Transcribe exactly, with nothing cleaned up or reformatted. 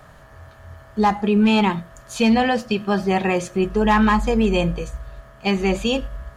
La primera, siendo los tipos de reescritura más evidentes, es decir,